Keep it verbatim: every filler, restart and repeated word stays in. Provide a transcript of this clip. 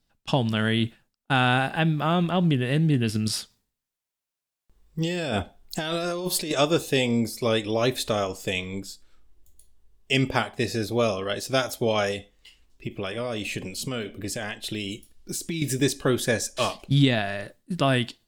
pulmonary uh, um, um, immunisms. Yeah, and obviously other things like lifestyle things impact this as well, right? So that's why people are like, oh, you shouldn't smoke, because it actually speeds this process up. Yeah, like